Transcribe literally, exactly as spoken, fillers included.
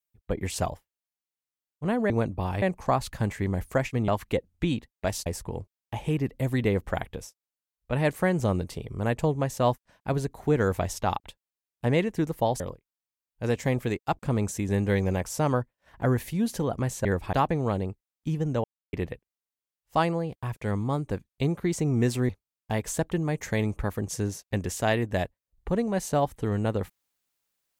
but yourself. When I went by and cross country my freshman year, get beat by high school. I hated every day of practice. But I had friends on the team, and I told myself I was a quitter if I stopped. I made it through the fall early. As I trained for the upcoming season during the next summer, I refused to let myself hear of stopping running, even though I hated it. Finally, after a month of increasing misery, I accepted my training preferences and decided that putting myself through another